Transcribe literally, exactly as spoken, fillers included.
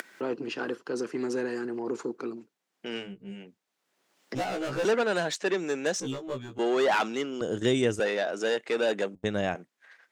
رايت مش عارف كذا في مزارع يعني معروفه والكلام ده. امم لا انا غالبا انا هشتري من الناس اللي هم بيبقوا ايه عاملين غيه زي زي كده جنبنا يعني